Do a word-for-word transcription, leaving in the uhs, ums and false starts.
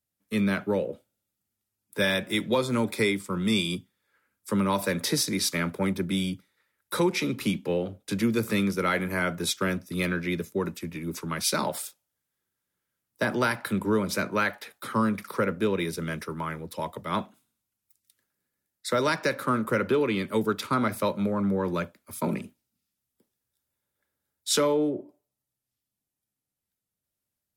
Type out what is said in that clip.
in that role. That it wasn't okay for me, from an authenticity standpoint, to be coaching people to do the things that I didn't have the strength, the energy, the fortitude to do for myself. That lacked congruence, that lacked current credibility, as a mentor of mine will talk about. So I lacked that current credibility, and over time I felt more and more like a phony. So